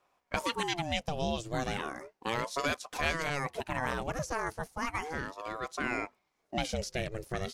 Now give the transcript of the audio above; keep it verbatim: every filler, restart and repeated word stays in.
I think we need to meet the wolves where they are. Alright, so that's kind of kicking around. What is our for Flagger House? What's our mission statement for this